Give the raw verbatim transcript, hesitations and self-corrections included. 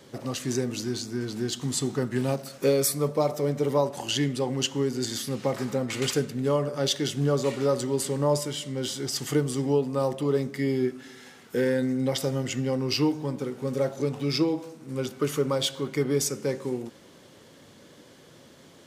O que nós fizemos desde, desde, desde que começou o campeonato. A segunda parte, ao intervalo, corrigimos algumas coisas e a segunda parte entramos bastante melhor. Acho que as melhores oportunidades de golo são nossas, mas sofremos o golo na altura em que eh, nós estávamos melhor no jogo, contra, contra a corrente do jogo, mas depois foi mais com a cabeça até com o...